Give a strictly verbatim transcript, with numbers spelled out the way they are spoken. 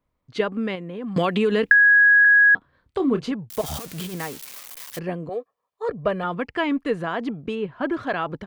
جب میں نے ماڈیولر تو مجھے بہت گھن آئی۔ رنگوں اور بناوٹ کا امتزاج بے حد خراب تھا۔